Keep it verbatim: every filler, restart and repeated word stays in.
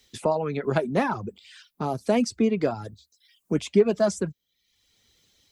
following it right now. But uh, thanks be to God, which giveth us the